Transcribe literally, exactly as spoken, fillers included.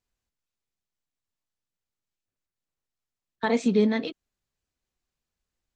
Karesidenan itu